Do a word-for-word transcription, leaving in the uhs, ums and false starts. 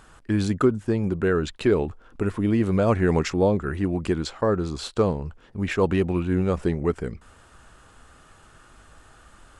It is a good thing the bear is killed, but if we leave him out here much longer, he will get as hard as a stone, and we shall be able to do nothing with him."